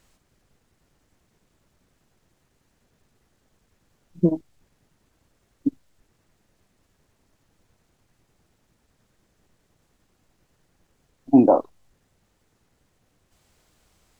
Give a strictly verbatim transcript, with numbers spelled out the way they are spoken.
Ainda.